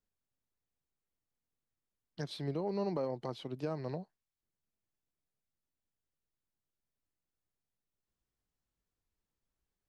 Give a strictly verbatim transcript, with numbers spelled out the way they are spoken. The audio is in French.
À six mille euros? Non, non, bah, on part sur le dirham, non, non?